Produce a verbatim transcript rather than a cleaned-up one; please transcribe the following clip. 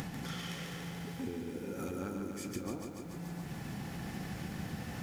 euh, et cetera.